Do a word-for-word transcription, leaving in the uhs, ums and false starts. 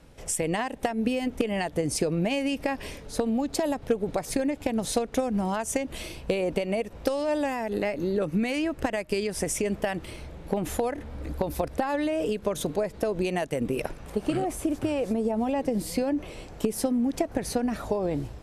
Senar también tienen atención médica, son muchas las preocupaciones que a nosotros nos hacen eh, tener todos los medios para que ellos se sientan confort, confortables y por supuesto bien atendidos. Te quiero decir que me llamó la atención que son muchas personas jóvenes.